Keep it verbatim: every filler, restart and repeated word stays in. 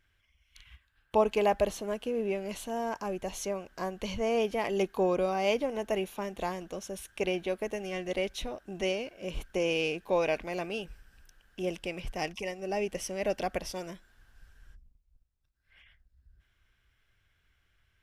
porque la persona que vivió en esa habitación antes de ella le cobró a ella una tarifa de entrada, entonces creyó que tenía el derecho de este cobrármela a mí. Y el que me estaba alquilando la habitación era otra persona.